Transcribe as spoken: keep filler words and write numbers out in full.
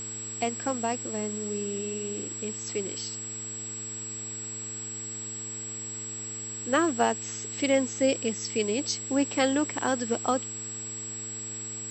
and come back when we it's finished. Now that Firenze is finished, we can look at the output